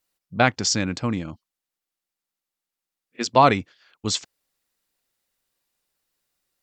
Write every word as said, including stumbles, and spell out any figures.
back to San Antonio. His body was